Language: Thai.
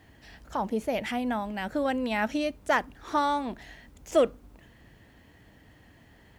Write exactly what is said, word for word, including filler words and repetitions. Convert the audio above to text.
ของพิเศษให้น้องนะคือวันนี้พี่จัดห้องสุด